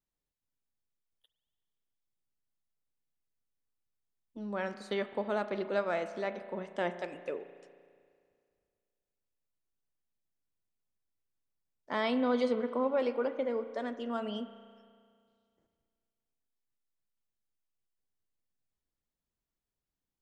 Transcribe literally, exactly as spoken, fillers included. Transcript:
Bueno, entonces yo escojo la película para ver si la que escojo esta vez también te gusta. Ay, no, yo siempre escojo películas que te gustan a ti, no a mí.